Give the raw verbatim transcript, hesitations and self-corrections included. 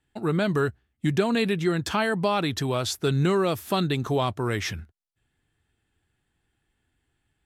Remember, you donated your entire body to us, the Nura Funding Cooperation.